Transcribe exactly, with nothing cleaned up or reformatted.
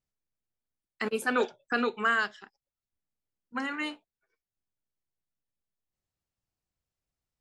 อันนี้สนุกสนุกมากค่ะไม่ไม่